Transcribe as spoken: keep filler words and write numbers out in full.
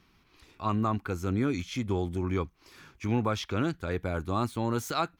anlam kazanıyor, içi dolduruluyor. Cumhurbaşkanı Tayyip Erdoğan sonrası AK